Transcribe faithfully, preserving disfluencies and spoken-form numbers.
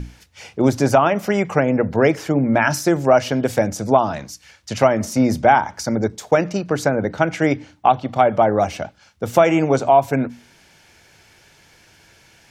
It was designed for Ukraine to break through massive Russian defensive lines, to try and seize back some of the twenty percent of the country occupied by Russia. The fighting was often